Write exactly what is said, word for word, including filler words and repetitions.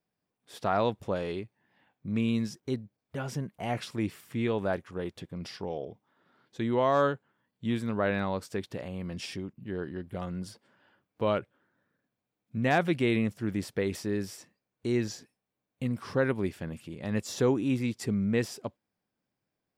style of play means it doesn't actually feel that great to control. So you are using the right analog sticks to aim and shoot your, your guns, but navigating through these spaces is incredibly finicky, and it's so easy to miss a